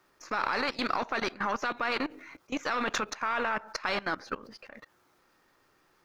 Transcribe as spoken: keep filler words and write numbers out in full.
zwar alle ihm auferlegten Hausarbeiten, dies aber mit totaler Teilnahmslosigkeit.